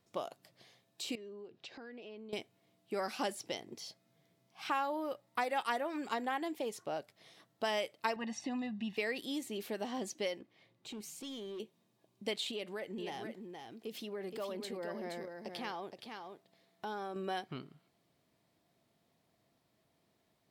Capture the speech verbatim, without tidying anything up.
book to turn in your husband, how, I don't, I don't, I'm not on Facebook, but I would assume it would be very easy for the husband to see that she had written, he them, had written them if he were to go, he into, were to her, go into her account. account. Um, hmm.